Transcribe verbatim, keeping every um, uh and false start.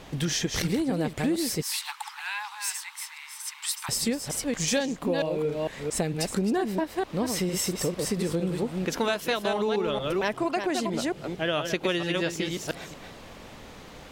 Douche privée, il y en a plus. C'est plus la couleur, c'est sûr, c'est plus jeune quoi. Euh, c'est un petit coup de neuf à faire. Non, c'est, c'est top, c'est du renouveau. Qu'est-ce qu'on va faire dans l'eau là? Un cours d'aquagym. Alors, c'est quoi les exercices?